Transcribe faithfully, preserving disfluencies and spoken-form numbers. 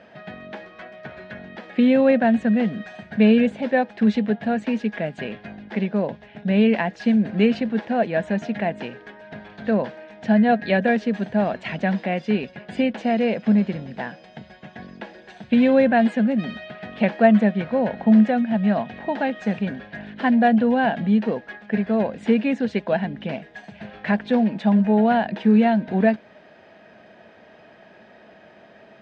브이오에이 방송은 매일 새벽 두 시부터 세 시까지, 그리고 매일 아침 네 시부터 여섯 시까지, 또 저녁 여덟 시부터 자정까지 세 차례 보내드립니다. 브이오에이 방송은 객관적이고 공정하며 포괄적인 한반도와 미국 그리고 세계 소식과 함께 각종 정보와 교양 오락